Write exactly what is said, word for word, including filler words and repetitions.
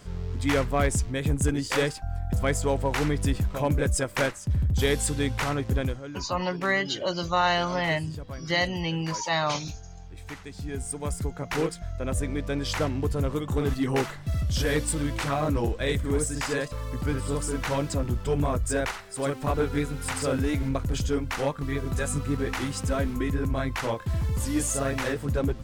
Und jeder weiß, Märchen sind nicht echt. Jetzt weißt du auch, warum ich dich komplett zerfetzt. Jade zu den Kano, ich bin deine Hölle. It's on the bridge of the violin, deadening the sound. Ich fick dich hier sowas so kaputt, danach singt mir deine Stammmutter in der Rückrunde die Hook. Jade zu Lucano, ey, du bist nicht echt. Wie willst du den kontern, du dummer Depp? So ein Fabelwesen zu zerlegen, macht bestimmt Bock. Währenddessen gebe ich dein Mädel mein Cock. Sie ist ein Elf und damit